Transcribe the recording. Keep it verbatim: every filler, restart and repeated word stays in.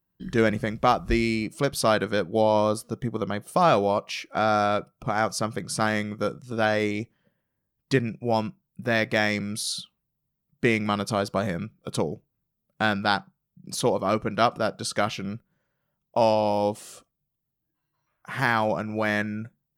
do anything. But the flip side of it was the people that made Firewatch uh, put out something saying that they didn't want their games being monetized by him at all. And that sort of opened up that discussion of how and when